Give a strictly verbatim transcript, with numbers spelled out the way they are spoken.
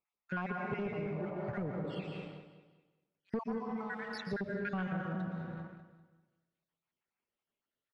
guided your approach. Your words were kind.